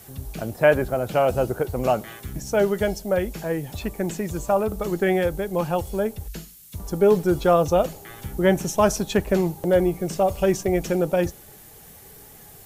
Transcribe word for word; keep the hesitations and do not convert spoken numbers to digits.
And Ted is going to show us how to cook some lunch. So we're going to make a chicken Caesar salad, but we're doing it a bit more healthily. To build the jars up, we're going to slice the chicken and then you can start placing it in the base.